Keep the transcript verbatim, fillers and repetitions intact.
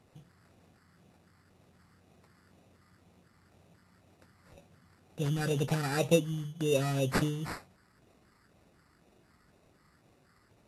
Doesn't matter the kind of output you uh, choose.